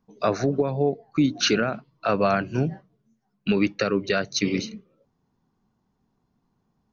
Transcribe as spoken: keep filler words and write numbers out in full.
avugwaho kwicira abantu mu bitaro bya Kibuye